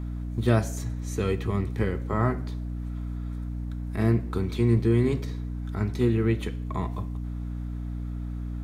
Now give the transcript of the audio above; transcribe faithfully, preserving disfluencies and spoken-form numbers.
just so it won't tear apart, and continue doing it until you reach uh,